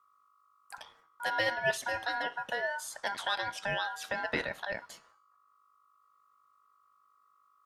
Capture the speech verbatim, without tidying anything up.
The men were smoking their hookahs and trying to dance for the better fight.